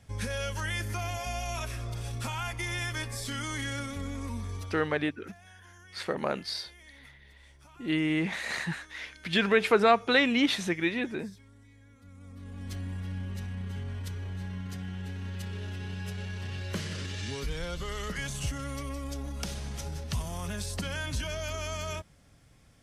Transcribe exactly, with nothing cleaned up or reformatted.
Every thought, I give it to you. Turma ali dos formandos. E pediram pra gente fazer uma playlist, você acredita?